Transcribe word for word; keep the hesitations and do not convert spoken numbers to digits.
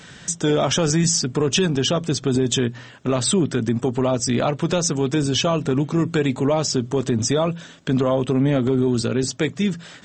așa zis procent de șaptesprezece la sută din populație ar putea să voteze și alte lucruri periculoase potențial pentru autonomia găgăuză. Respectiv,